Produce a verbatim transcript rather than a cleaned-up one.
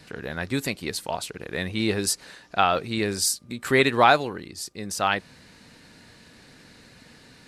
And I do think he has fostered it, and he has uh, he has created rivalries inside.